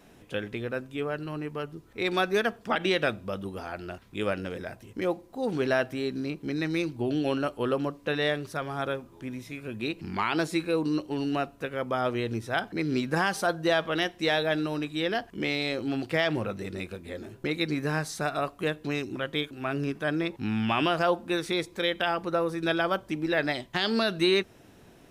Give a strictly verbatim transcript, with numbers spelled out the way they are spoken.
ට්‍රල් ටිකටත් ගෙවන්න ඕනේ බදු. ඒ මදිවට පඩියටත් බදු ගන්න ගෙවන්න වෙලා තියෙනවා. මේ ඔක්කොම වෙලා තියෙන්නේ මෙන්න මේ ගොන් ඔලොමොට්ටලයන් සමහර පිරිසකගේ මානසික උන්මත්තක භාවය නිසා මේ නිදහස් අධ්‍යාපනයක් තියාගන්න ඕනේ කියලා මේ කෑමොර දෙන එක ගැන. මේකේ නිදහස් සෞඛ්‍යයක් මේ රටේ මං හිතන්නේ මම සෞඛ්‍ය ශාස්ත්‍රයට ආපු දවස් ඉඳලාවත් තිබිලා නැහැ. හැම දේ